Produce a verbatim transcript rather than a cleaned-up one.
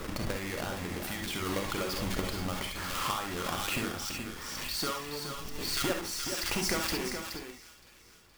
today and in the future localized control to much higher accuracy. So, yes, kick off today.